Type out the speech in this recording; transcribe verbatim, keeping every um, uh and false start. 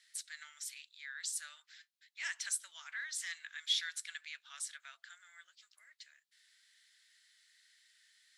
It's been almost eight years. So yeah, test the waters, and I'm sure it's going to be a positive outcome, and we're looking forward to it.